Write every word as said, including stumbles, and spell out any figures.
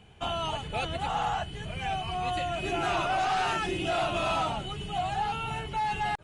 जिंदाबाद जिंदाबाद जिंदाबाद।